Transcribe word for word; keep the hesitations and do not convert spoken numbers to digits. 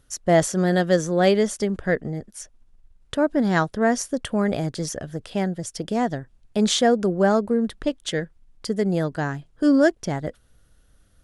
specimen of his latest impertinence. Torpenhow thrust the torn edges of the canvas together and showed the well-groomed picture to the Nilghai, who looked at it